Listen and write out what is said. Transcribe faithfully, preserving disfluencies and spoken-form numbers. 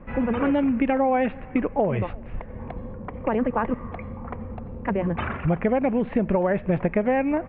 Mano, virar oeste, vira oeste. quarenta e quatro. Caverna. Uma caverna, vou sempre a oeste nesta caverna.